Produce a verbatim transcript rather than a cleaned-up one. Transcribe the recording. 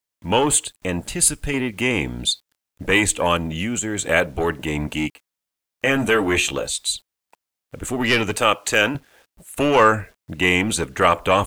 Most anticipated games based on users at BoardGameGeek and their wish lists. Before we get into the top ten, four games have dropped off